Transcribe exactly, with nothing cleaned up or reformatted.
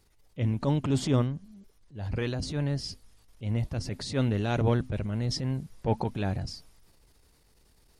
En conclusión, las relaciones en esta sección del árbol permanecen poco claras.